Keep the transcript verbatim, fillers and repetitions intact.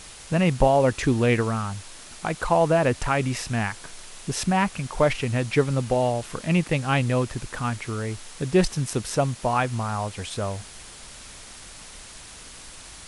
then a ball or two later on. I call that a tidy smack. The smack in question had driven the ball, for anything I know to the contrary, a distance of some five miles or so.